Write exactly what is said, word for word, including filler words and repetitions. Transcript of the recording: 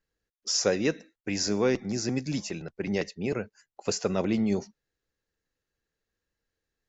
Совет призывает незамедлительно принять меры к восстановлению